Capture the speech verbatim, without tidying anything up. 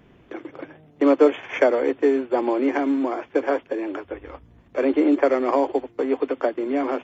این مقدار شرایط زمانی هم مؤثر هست در این قضايا، برای اینکه این ترانه ها خب یه خود قدیمی هم هست